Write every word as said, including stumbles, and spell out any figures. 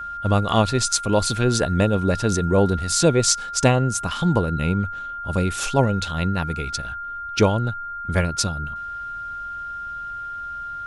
Among artists, philosophers, and men of letters enrolled in his service stands the humbler name of a Florentine navigator, John Verrazzano.